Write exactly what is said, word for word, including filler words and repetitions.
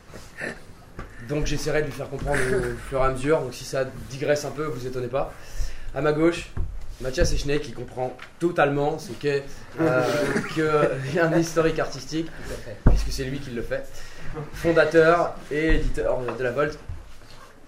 Donc j'essaierai de lui faire comprendre au fur et à mesure. Donc si ça digresse un peu, vous étonnez pas. À ma gauche, Mathias Echner qui comprend totalement ce qu'est euh, qu'un historique artistique, puisque c'est lui qui le fait. Fondateur et éditeur de La Volte.